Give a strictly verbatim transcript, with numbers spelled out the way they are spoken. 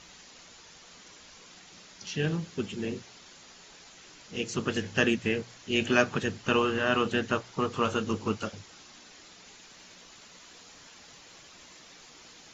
चलो कुछ नहीं, एक सौ पचहत्तर ही थे। एक लाख पचहत्तर हजार होते तब को थोड़ा सा दुख होता।